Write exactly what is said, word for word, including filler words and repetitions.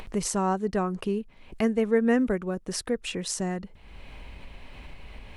They saw the donkey, and they remembered what the Scripture said.